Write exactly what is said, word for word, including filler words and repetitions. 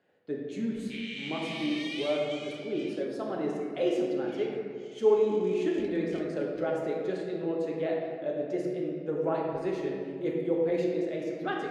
The juice must be worth the squeeze. So if someone is asymptomatic, surely we shouldn't be doing something so drastic just in order to get uh, the disc in the right position if your patient is asymptomatic.